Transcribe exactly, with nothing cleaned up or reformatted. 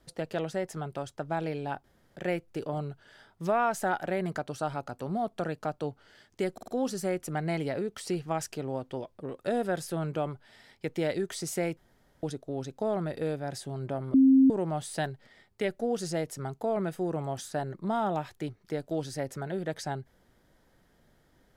ja kello seitsemäntoista välillä reitti on Vaasa, Reininkatu, Sahakatu, Moottorikatu, tie kuusi seitsemän neljä yksi, Vaskiluoto, Översundom ja tie yksi seitsemän kuusi kuusi kolme, Översundom, Furumossen, tie kuusi seitsemän kolme, Furumossen, Maalahti, tie kuusi seitsemän yhdeksän,